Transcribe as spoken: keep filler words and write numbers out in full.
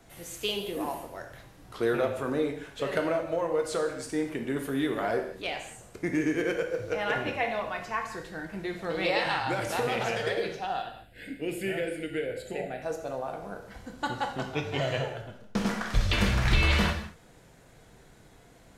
The steam do all the work. Cleared up for me. So Good. Coming up more, what Sergeant Steam can do for you, right? Yes. And I think I know what my tax return can do for me. Yeah, that's that right. Makes it great, huh? We'll see you guys in a bit. Cool. Save my husband a lot of work.